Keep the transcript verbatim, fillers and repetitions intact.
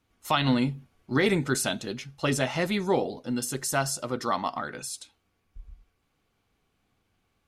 Finally, rating percentage plays a heavy role in the success of a drama artist.